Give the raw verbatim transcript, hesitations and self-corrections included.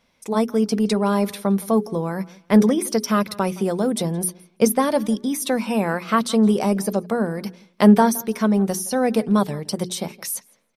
likely to be derived from folklore and least attacked by theologians, is that of the Easter hare hatching the eggs of a bird and thus becoming the surrogate mother to the chicks.